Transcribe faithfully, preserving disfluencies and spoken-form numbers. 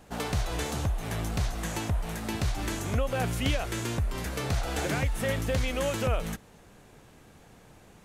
Nummer vier. dreizehnte Minute.